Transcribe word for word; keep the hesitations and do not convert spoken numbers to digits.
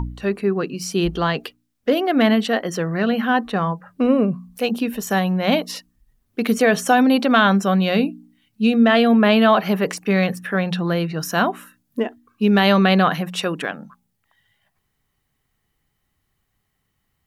Tuku, what you said, like, being a manager is a really hard job. Mm, thank you for saying that, because there are so many demands on you. You may or may not have experienced parental leave yourself. Yeah. You may or may not have children.